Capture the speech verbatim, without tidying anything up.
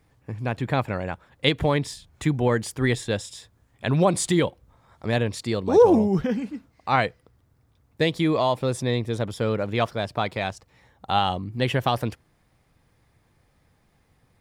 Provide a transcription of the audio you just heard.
Not too confident right now. Eight points, two boards, three assists, and one steal. I mean, I didn't steal my Ooh. total. All right. Thank you all for listening to this episode of the Off the Glass Podcast. Um, make sure to follow us on Twitter.